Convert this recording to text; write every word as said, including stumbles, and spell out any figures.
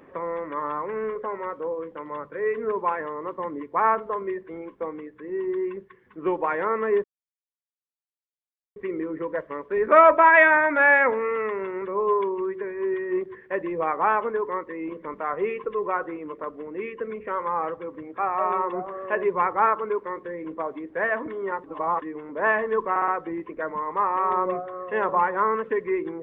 Toma um, toma dois, toma três, meu baiano, tome quatro, tome cinco, tome seis. Sou baiano, esse meu jogo é francês. Ô baiano é um, dois, três. É devagar quando eu cantei em Santa Rita, lugar de moça bonita, me chamaram pra eu brincar. É devagar quando eu cantei em Pau de Ferro, minha bate um berro, meu cabelo quer mamar. É a baiana, cheguei em